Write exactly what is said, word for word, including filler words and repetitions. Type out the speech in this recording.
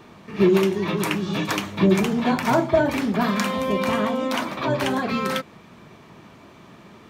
夜の踊りは世界の踊り